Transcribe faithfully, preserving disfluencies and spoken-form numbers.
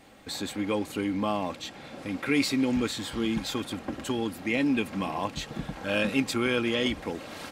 As we go through March, increasing numbers as we sort of towards the end of March uh, into early April.